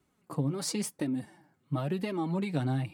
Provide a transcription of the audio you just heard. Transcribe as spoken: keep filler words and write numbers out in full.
このシステム、まるで守りがない。